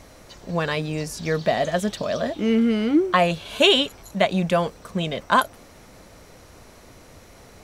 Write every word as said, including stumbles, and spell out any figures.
when I use your bed as a toilet. Mm-hmm. I hate that you don't clean it up.